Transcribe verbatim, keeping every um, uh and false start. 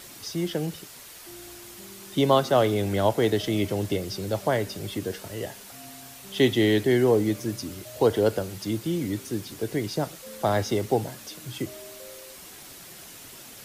牺牲品。皮毛效应描绘的是一种典型的坏情绪的传染，是指对弱于自己或者等级低于自己的对象发泄不满情绪。